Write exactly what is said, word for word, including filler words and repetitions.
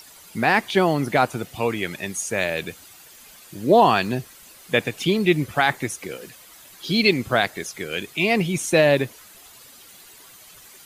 Mac Jones got to the podium and said, one, that the team didn't practice good. He didn't practice good. And he said